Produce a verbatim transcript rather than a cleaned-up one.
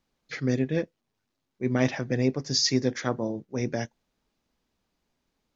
permitted it, we might have been able to see the trouble way back